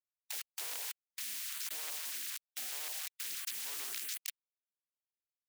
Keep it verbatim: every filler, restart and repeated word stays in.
Une fois les coureurs d'étymologie.